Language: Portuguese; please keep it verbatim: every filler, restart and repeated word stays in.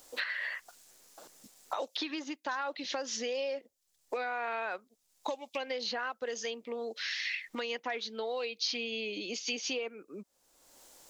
o que visitar, o que fazer, uh, como planejar, por exemplo, manhã, tarde, noite, e se, se é